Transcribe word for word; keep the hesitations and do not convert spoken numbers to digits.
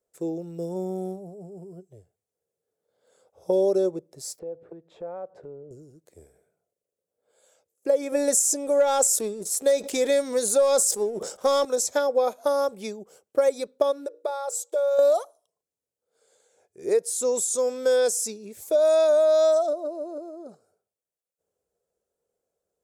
full moon. Hold her with the step which I took. Flavorless and grassroots, naked and resourceful, harmless how I harm you, prey upon the bastard. It's so, so merciful.